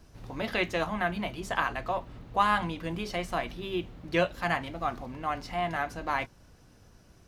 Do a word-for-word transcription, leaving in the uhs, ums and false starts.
ผมไม่เคยเจอห้องน้ำที่ไหนที่สะอาดแล้วก็กว้างมีพื้นที่ใช้สอยที่เยอะขนาดนี้มาก่อนผมนอนแช่น้ำสบาย